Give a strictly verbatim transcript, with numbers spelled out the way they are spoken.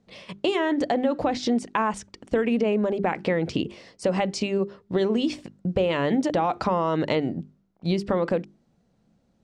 and a no questions asked thirty day money back guarantee. So head to relief band dot com and use promo code